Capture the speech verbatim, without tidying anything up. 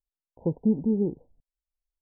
troskyldighed.